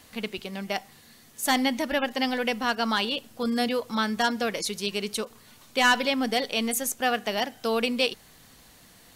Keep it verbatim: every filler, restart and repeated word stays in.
ഘടിപ്പിക്കുന്നുണ്ട്. സന്നദ്ധ പ്രവർത്തനങ്ങളുടെ ഭാഗമായി കുന്നരു മന്താം തോട് ശുചീകരിച്ചു. രാവിലെ മുതൽ എൻ എസ് എസ് പ്രവർത്തകർ തോടിന്റെ